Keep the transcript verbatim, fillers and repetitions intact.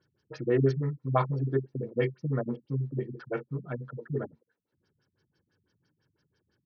Lesen, machen Sie bitte den nächsten Menschen, den Sie treffen, ein Kompliment.